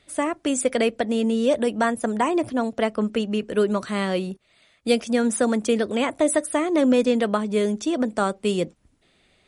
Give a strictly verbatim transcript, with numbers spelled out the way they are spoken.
សារពីសេចក្តីពិតនានាដោយបានសម្ដែងនៅក្នុងព្រះគម្ពីរប៊ីបរួចមកហើយយើងខ្ញុំសូមអញ្ជើញលោកអ្នកទៅសិក្សានៅមេរៀនរបស់យើងជាបន្តទៀត